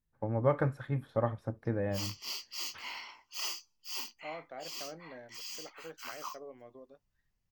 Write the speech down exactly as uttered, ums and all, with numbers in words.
هو الموضوع كان سخيف بصراحة بسبب كده يعني. اه انت عارف كمان مشكله حصلت معايا بسبب الموضوع ده.